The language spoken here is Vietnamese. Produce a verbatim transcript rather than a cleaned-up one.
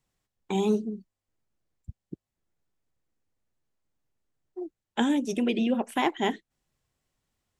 À, à chị chuẩn bị đi du học Pháp hả?